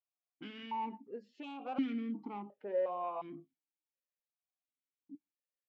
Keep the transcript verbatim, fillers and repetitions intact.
Mhmm, sì, però non troppo